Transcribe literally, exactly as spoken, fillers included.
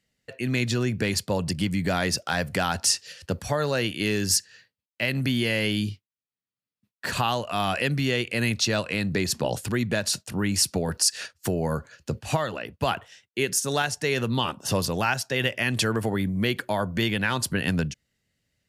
in Major League Baseball to give you guys. I've got the parlay is N B A, Col- uh, N B A, N H L, and baseball. Three bets, three sports for the parlay. But it's the last day of the month. So it's the last day to enter before we make our big announcement and the